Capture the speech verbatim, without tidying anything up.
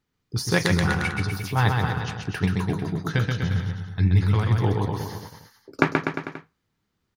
The second match was a flag match between Corporal Kirchner and Nikolai Volkov.